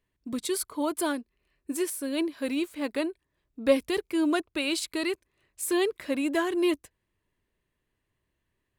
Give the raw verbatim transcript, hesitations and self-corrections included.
بہٕ چھس کھوژان ز سٲنۍ حریف ہیکن بہتر قیمت پیش کٔرتھ سٲنۍ خریدار نِتھ۔